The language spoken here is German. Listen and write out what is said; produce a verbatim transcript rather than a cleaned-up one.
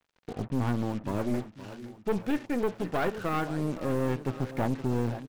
Oppenheimer und Barbie so ein bisschen dazu beitragen, äh, dass das Ganze